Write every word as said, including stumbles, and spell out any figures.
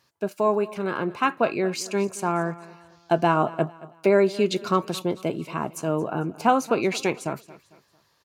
before we kind of unpack what your strengths are about a very huge accomplishment that you've had. So um, tell us what your strengths are.